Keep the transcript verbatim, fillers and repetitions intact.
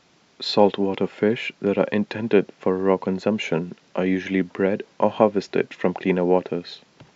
Saltwater fish that are intended for raw consumption are usually bred or harvested from cleaner waters.